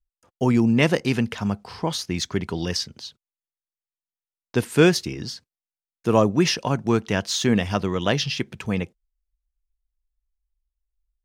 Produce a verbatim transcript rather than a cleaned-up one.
or you'll never even come across these critical lessons. The first is that I wish I'd worked out sooner how the relationship between a